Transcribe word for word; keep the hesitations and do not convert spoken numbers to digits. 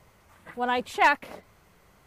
when I check